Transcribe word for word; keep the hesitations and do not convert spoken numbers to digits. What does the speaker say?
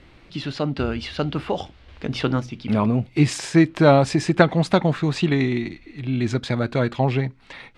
qui se sentent, ils se sentent forts quand ils sont dans cette équipe. Arnaud. Et c'est un, c'est, c'est un constat qu'ont fait aussi les, les observateurs étrangers.